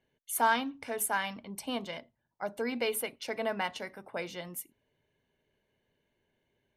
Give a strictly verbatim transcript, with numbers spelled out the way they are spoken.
Sine, cosine, and tangent are three basic trigonometric equations